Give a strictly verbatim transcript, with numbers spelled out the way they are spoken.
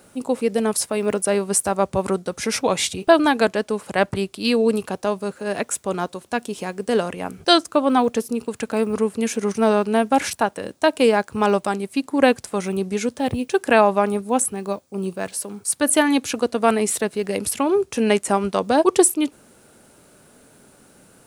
jedyna w swoim rodzaju wystawa Powrót do przyszłości, pełna gadżetów, replik i unikatowych eksponatów, takich jak DeLorean. Dodatkowo na uczestników czekają również różnorodne warsztaty, takie jak malowanie figurek, tworzenie biżuterii czy kreowanie własnego uniwersum. W specjalnie przygotowanej strefie Games Room, czynnej całą dobę, uczestnicy